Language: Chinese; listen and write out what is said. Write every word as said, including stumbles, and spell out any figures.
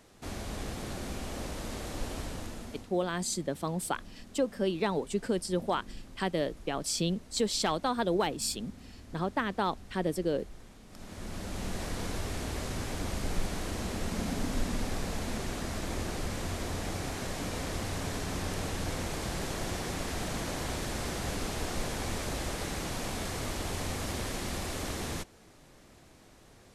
拖拉式的方法就可以让我去客制化他的表情，就小到他的外形，然后大到他的这个